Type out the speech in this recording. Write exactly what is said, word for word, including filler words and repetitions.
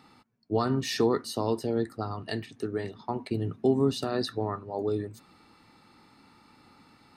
One short, solitary clown entered the ring honking an oversized horn while waving.